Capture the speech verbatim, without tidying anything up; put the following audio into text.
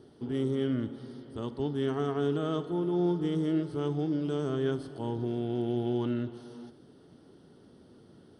بهم فطبع على قلوبهم فهم لا يفقهون